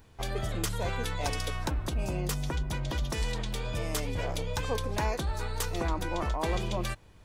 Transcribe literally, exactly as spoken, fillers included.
fifteen seconds, added the pecans and uh, coconut, and I'm going, all I'm going to